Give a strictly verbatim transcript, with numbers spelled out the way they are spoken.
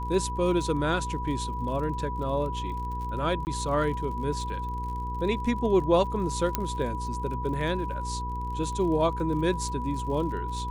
This boat is a masterpiece of modern technology, and I'd be sorry to have missed it. Many people would welcome the circumstances that have been handed us, just to walk in the midst of these wonders.